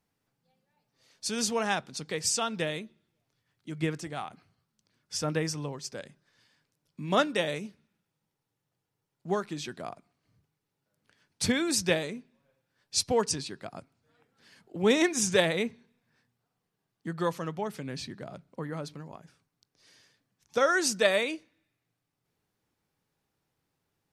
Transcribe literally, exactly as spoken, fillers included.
So this is what happens. Okay, Sunday, you'll give it to God. Sunday's the Lord's day. Monday, work is your God. Tuesday, sports is your God. Wednesday, your girlfriend or boyfriend is your God, or your husband or wife. Thursday,